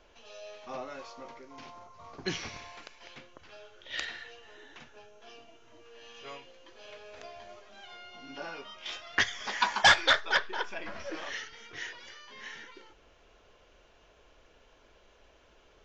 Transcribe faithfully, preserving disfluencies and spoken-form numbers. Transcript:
Oh no, it's not good enough. John? No. It takes off.